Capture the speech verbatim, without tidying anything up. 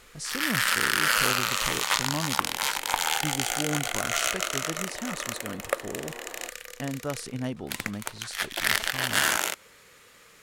A similar story is told of the poet Simonides, who was warned by a spectre that his house was going to fall, and thus enabled to make his escape in time.